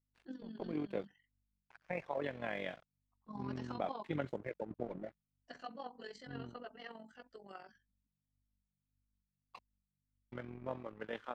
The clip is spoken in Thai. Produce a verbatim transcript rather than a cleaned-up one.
อืผมก็ไม่รู้จะมให้เขายังไงอ่ะๆอ๋ออืมแบบแต่เขาบอกที่มันสมเหตุสมผลนะแต่เขาบอกเลยใช่ไหมว่าเขาแบอืมบไม่เอาค่าตัวมันว่ามันไม่ได้ค่า